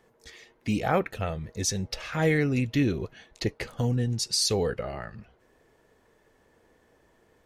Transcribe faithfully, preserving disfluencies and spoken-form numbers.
The outcome is entirely due to Conan's sword arm.